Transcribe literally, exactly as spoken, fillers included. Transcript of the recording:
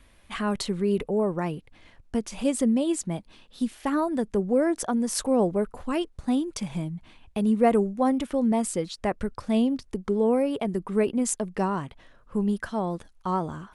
how to read or write, but to his amazement, he found that the words on the scroll were quite plain to him, and he read a wonderful message that proclaimed the glory and the greatness of God, whom he called Allah.